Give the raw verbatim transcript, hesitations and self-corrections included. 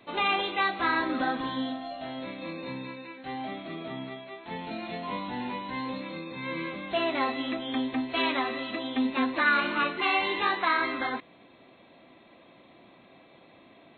내리다 방법이 때려지기 때려지기 자 빨리 내리다 방법